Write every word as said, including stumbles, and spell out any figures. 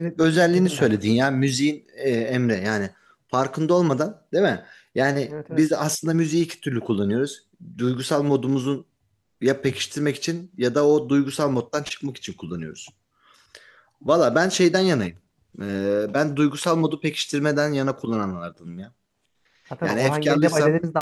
özelliğini Değil mi? söyledin ya müziğin e, Emre, yani farkında olmadan değil mi? Yani Evet, evet. biz aslında müziği iki türlü kullanıyoruz. Duygusal modumuzun ya pekiştirmek için ya da o duygusal moddan çıkmak için kullanıyoruz. Valla ben şeyden yanayım. Ee, ben duygusal modu pekiştirmeden yana kullananlardanım ya. Ha tabii Yani o hangi elde efkarlıysam, ailelerimiz